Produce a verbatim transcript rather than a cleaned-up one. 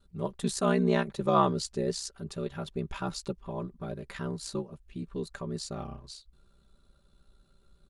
not to sign the Act of Armistice until it has been passed upon by the Council of People's Commissars.